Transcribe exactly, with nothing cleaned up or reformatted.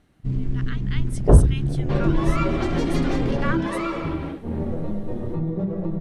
Wenn da ein einziges Rädchen raus ist, dann ist doch klar, dass...